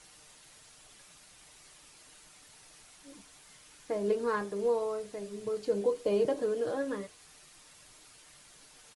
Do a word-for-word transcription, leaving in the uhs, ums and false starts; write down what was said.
Phải linh hoạt, đúng rồi, phải môi trường quốc tế các thứ nữa mà.